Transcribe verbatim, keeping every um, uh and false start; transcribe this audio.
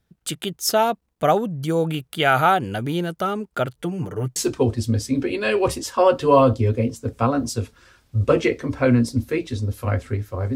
चिकित्साप्रौद्योगिक्याः नवीनतां कर्तुं रुच् support is missing, but you know what? It's hard to argue against the balance of budget components and features in the five three five.